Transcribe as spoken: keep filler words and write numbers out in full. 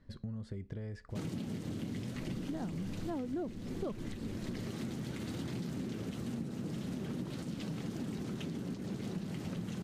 uno seis tres cuatro. No, no, no, no.